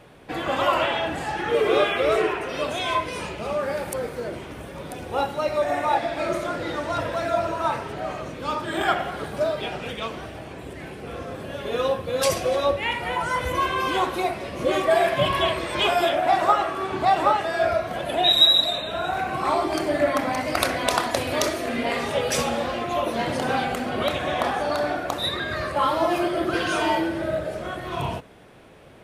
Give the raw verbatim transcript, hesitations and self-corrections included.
Left leg over the right. Make sure you your left leg over the right. Drop your hip. Yeah, there you go. Build, build, build. Heel kick. Heel kick. Head hunt. Head hunt. All of the girl rackets are now following the completion.